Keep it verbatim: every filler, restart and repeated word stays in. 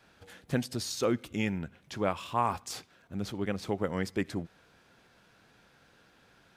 tends to soak in to our heart. And that's what we're going to talk about when we speak to